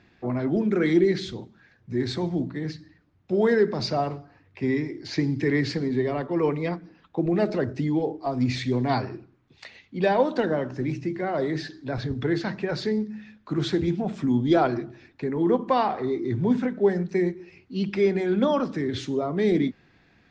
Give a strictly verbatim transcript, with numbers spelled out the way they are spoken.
Con algún regreso de esos buques puede pasar que se interesen en llegar a Colonia como un atractivo adicional. Y la otra característica es las empresas que hacen crucerismo fluvial, que en Europa eh, es muy frecuente y que en el norte de Sudamérica